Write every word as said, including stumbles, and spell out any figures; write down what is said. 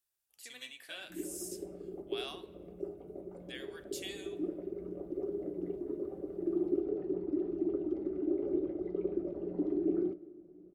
Too, Too many, many cooks. cooks. Well, there were two.